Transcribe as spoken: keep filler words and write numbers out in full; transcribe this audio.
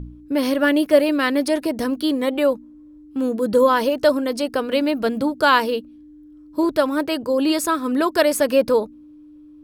महिरबानी करे मैनेजर खे धमकी न ॾियो। मूं ॿुधो आहे त हुन जे कमिरे में बंदूक आहे। हू तव्हां ते गोलीअ सां हमिलो करे सघे थो।